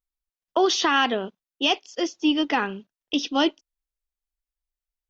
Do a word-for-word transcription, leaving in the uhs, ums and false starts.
Oh schade, jetzt ist sie gegangen. Ich wollte